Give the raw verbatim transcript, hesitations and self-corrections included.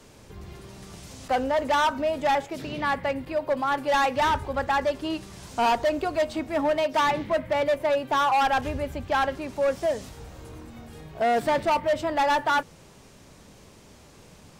कंगरगांव में जैश के तीन आतंकियों को मार गिराया गया। आपको बता दें कि आतंकियों के छिपे होने का इनपुट पहले से ही था और अभी भी सिक्योरिटी फोर्सेस सर्च ऑपरेशन लगातार